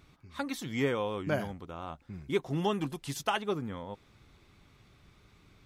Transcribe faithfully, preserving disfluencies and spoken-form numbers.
한 기수 위에요. 윤영원보다. 네. 음. 이게 공무원들도 기수 따지거든요.